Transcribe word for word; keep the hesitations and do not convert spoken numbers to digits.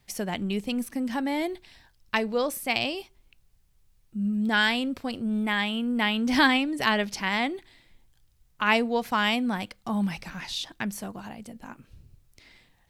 so that new things can come in. I will say nine point nine nine times out of ten, I will find like, oh my gosh, I'm so glad I did that.